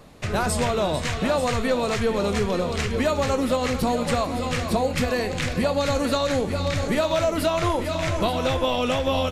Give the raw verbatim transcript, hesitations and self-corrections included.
دست بالا، بیا بالا بیا بالا بیا بالا بیا بالا بیا بالا رو زانو تا اونجا تا اون کره، بیا بالا رو زانو، بیا بالا رو زانو، بالا بالا بالا